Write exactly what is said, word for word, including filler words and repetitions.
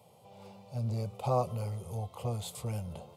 and their partner or close friend.